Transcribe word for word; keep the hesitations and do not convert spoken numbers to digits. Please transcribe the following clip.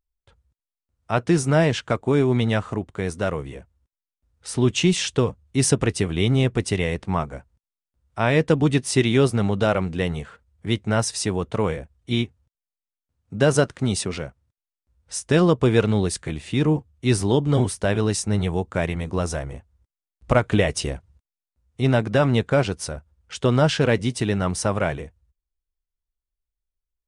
А ты знаешь, какое у меня хрупкое здоровье. Случись что, и сопротивление потеряет мага. А это будет серьезным ударом для них, ведь нас всего трое, и... Да заткнись уже. Стелла повернулась к Эльфиру и злобно уставилась на него карими глазами. Проклятие! Иногда мне кажется, что наши родители нам соврали.